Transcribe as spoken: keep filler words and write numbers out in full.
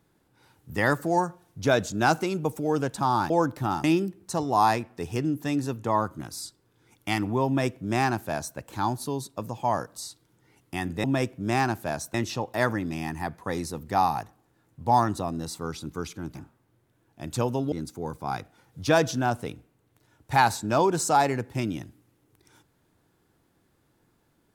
Therefore, judge nothing before the time the Lord comes, bring to light the hidden things of darkness, and will make manifest the counsels of the hearts. And then will make manifest, then shall every man have praise of God. Barnes on this verse in First Corinthians. Until the Lord, four or five. Judge nothing. Pass no decided opinion.